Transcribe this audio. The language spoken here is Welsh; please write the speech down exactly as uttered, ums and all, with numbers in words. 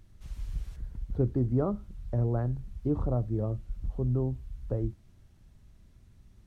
Rhybuddio, elen, uwchraddio, hwnnw, beic.